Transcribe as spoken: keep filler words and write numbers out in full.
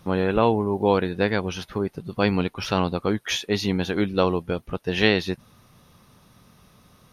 oli laulukooride tegevusest huvitatud vaimulikust saanud aga üks esimese üldlaulupeo protežeesid.